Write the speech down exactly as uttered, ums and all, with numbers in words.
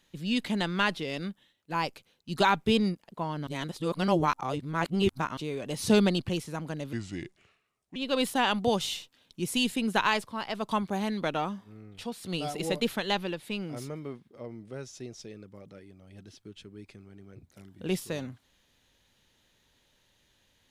If you can imagine, like, you got, I've been Ghana, yeah, and I'm gonna what are you making it back Nigeria. There's so many places I'm gonna visit. When you go inside and bush, you see things that eyes can't ever comprehend, brother. Mm. Trust me, like it's, it's a different level of things. I remember um Vez saying saying about that, you know, he had a spiritual awakening when he went down. Listen.